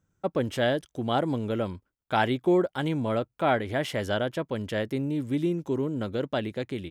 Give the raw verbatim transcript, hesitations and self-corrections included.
जिल्ला पंचायत कुमारमंगलम, कारिकोड आनी मळक्काड ह्या शेजराच्या पंचायतींनी विलीन करून नगरपालिका केली.